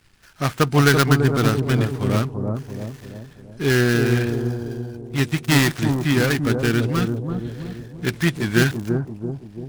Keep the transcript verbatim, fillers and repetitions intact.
Αυτά που λέγαμε την περασμένη φορά, ε, γιατί και η Εκκλησία, οι πατέρες μας, επίτηδες